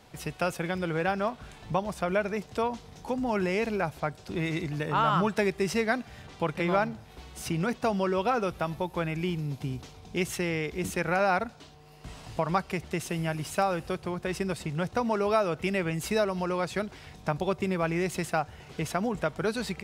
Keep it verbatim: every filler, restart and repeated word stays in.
Se está acercando el verano. Vamos a hablar de esto, cómo leer la, eh, la, ah. la multa que te llegan, porque Iván, si no está homologado tampoco en el INTI ese, ese radar, por más que esté señalizado y todo esto que vos estás diciendo, si no está homologado, tiene vencida la homologación, tampoco tiene validez esa, esa multa. Pero eso sí que